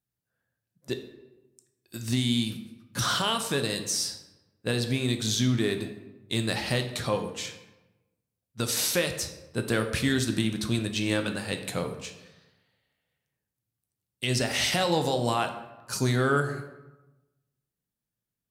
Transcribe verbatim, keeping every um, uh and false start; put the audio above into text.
the, the confidence that is being exuded in the head coach, the fit that there appears to be between the G M and the head coach, is a hell of a lot clearer